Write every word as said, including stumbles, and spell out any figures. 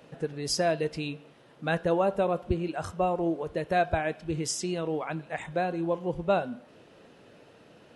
الرسالة ما تواترت به الأخبار وتتابعت به السير عن الأحبار والرهبان،